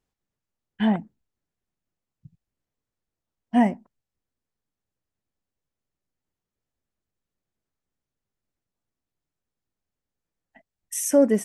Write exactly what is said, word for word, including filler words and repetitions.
はい。はい。そうで